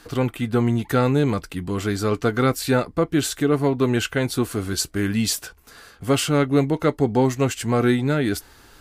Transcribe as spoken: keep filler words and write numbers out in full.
Patronki Dominikany, Matki Bożej z Altagracja, papież skierował do mieszkańców wyspy list. Wasza głęboka pobożność maryjna jest